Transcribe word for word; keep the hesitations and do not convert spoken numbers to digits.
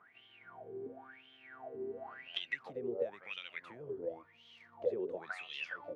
Et dès qu'il est monté avec moi dans la voiture, j'ai retrouvé le sourire.